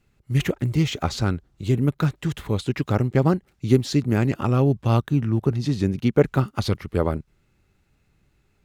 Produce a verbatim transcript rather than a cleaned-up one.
مےٚ چھ اندیشہ آسان ییٚلہ مےٚ کانٛہہ تیُتھ فیصلہٕ چھ کرُن پیوان ییٚمہ سۭتۍ میانہ علاوٕ باقی لوٗکن ہنٛز زندگی پیٹھ کانٛہہ اثر چھ پیوان۔